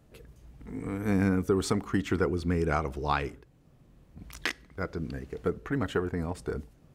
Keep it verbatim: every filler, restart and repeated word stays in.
And there was some creature that was made out of light. That didn't make it, but pretty much everything else did.